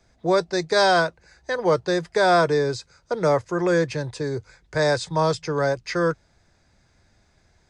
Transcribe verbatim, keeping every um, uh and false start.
what they got, and what they've got is enough religion to pass muster at church.